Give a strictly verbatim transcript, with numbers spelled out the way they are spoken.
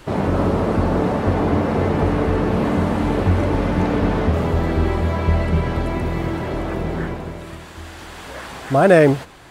My name